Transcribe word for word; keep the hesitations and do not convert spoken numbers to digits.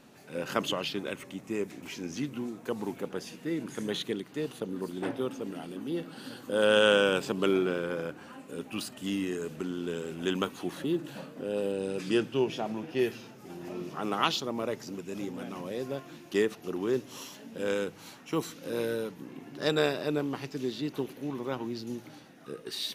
خمسة وعشرين ألف كتاب باش نزيدوا نكبروا كاباسيتي. ما ثم اشكال كتاب، ثم الاورديناتور، ثم العالميه، آه ثم تو سكي للمكفوفين. آه بيانتو باش نعملوا كيف، عندنا عشرة مراكز مدنيه من النوع هذا، كيف قروال. آه شوف، آه انا انا ما حيت اللي جيت نقول راهو يلزم